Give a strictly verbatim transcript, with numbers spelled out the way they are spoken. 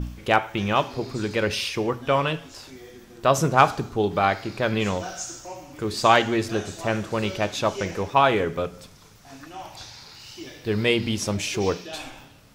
gapping up, hopefully get a short on it. Doesn't have to pull back, you can, you know, go sideways, let the ten twenty catch up and go higher, but there may be some short